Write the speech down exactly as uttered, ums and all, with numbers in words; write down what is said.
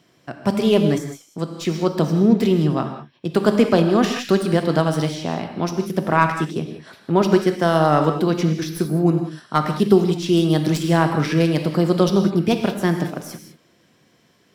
потребность вот чего-то внутреннего, и только ты поймешь, что тебя туда возвращает. Может быть, это практики, может быть, это вот ты очень любишь цигун, какие-то увлечения, друзья, окружение, только его должно быть не пять процентов от всего.